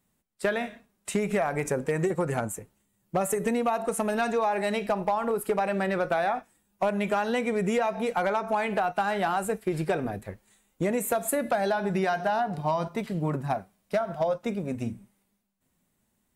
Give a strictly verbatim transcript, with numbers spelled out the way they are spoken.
चलें ठीक है, आगे चलते हैं। देखो ध्यान से, बस इतनी बात को समझना, जो ऑर्गेनिक कंपाउंड उसके बारे में मैंने बताया, और निकालने की विधि आपकी, अगला पॉइंट आता है यहां से फिजिकल मेथड, यानी सबसे पहला विधि आता है भौतिक गुणधर्म। क्या? भौतिक विधि।